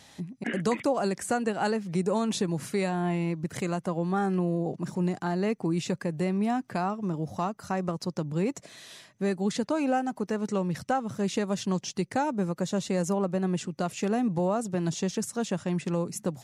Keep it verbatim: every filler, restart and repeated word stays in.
דוקטור אלכסנדר א' גדעון, שמופיע בתחילת הרומן, הוא מכונה אלק, הוא איש אקדמיה, קר, מרוחק, חי בארצות הברית, וגרושתו אילנה כותבת לו מכתב אחרי שבע שנות שתיקה, בבקשה שיעזור לבן המשותף שלהם, בועז, בן ה-שש עשרה, שהחיים שלו הסתבכו